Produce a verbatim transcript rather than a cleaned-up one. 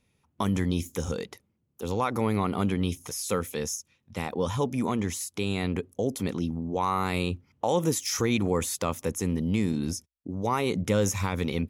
underneath the hood. There's a lot going on underneath the surface that will help you understand ultimately why all of this trade war stuff that's in the news, why it does have an impact